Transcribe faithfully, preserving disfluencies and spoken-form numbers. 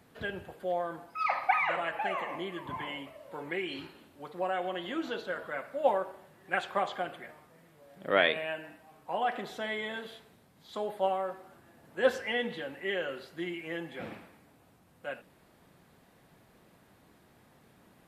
Didn't perform that I think it needed to be for me with what I want to use this aircraft for, and that's cross country. Right. And all I can say is, so far, this engine is the engine that